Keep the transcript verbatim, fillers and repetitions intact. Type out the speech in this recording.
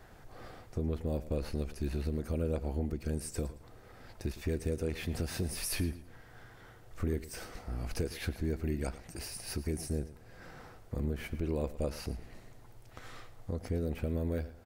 Da muss man aufpassen auf das. Also man kann nicht einfach unbegrenzt so das Pferd herdreschen, dass es ins Ziel fliegt. Auf Deutsch gesagt wie ein Flieger. Das, so geht es nicht. Man muss schon ein bisschen aufpassen. Okay, dann schauen wir mal.